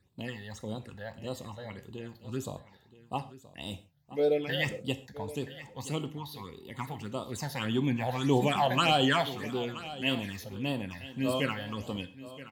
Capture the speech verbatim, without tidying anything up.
Nej, jag skojar inte. Det, det är så alla gör det. det. Och du sa, va? Nej. Det är Jät, jättekonstigt. Och så höll du på så, jag kan fortsätta. Och sen sa jag, jo men jag har väl lovat alla här gör så. Nej, nej, nej, nej, nej, nej. Nu spelar jag en låt om er.